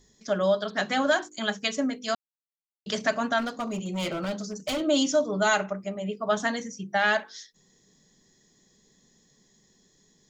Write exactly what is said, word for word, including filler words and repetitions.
esto, lo otro, o sea, deudas en las que él se metió y que está contando con mi dinero, ¿no? Entonces, él me hizo dudar porque me dijo, vas a necesitar